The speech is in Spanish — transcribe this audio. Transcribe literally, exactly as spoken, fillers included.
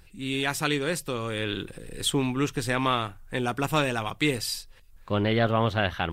Y ha salido esto, el, es un blues que se llama En la plaza de Lavapiés. Con ellas vamos a dejar.